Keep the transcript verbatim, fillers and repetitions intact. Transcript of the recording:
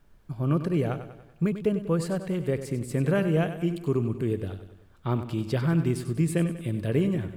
ᱦᱚᱱᱚᱛ ᱨᱮᱭᱟᱜ ᱢᱤᱫᱴᱮᱱ ᱯᱚᱭᱥᱟ ᱛᱮ ᱣᱮᱠᱥᱤᱱ ᱥᱮᱸᱫᱽᱨᱟ ᱨᱮᱭᱟᱜ ᱤᱧ ᱠᱩᱨᱩᱢᱩᱴᱩᱭᱮᱫᱟ, ᱟᱢ ᱠᱤ ᱡᱟᱦᱟᱱ ᱫᱤᱥᱦᱩᱫᱤᱥᱮᱢ ᱮᱢ ᱫᱟᱲᱮᱭᱟᱹᱧᱟ ?